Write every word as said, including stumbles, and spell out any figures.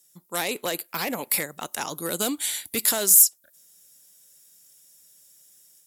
right? Like, I don't care about the algorithm because